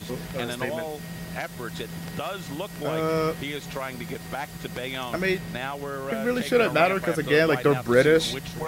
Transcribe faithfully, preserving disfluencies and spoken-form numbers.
And in statement. all efforts, it does look like uh, he is trying to get back to Bayonne. I mean, now we're, uh, it really shouldn't matter because, again, like, they're British.